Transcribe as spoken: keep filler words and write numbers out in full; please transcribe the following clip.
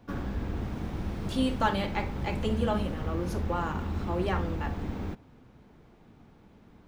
ที่ตอนนี้ acting ที่เราเห็นเรารู้สึกว่าเขายังแบบ